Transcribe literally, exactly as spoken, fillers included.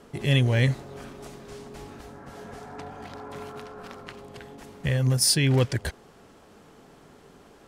Anyway. And let's see what the